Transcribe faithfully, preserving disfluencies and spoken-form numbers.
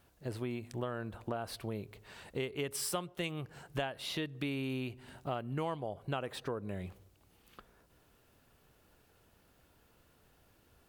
as we learned last week. It's something that should be uh, normal, not extraordinary.